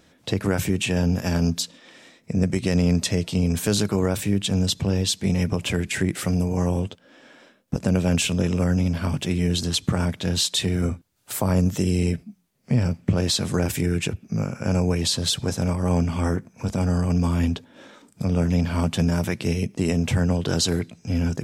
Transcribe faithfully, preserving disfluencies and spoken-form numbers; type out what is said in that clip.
take refuge in, and in the beginning taking physical refuge in this place, being able to retreat from the world, but then eventually learning how to use this practice to find the yeah, place of refuge, an oasis within our own heart, within our own mind, and learning how to navigate the internal desert, you know, the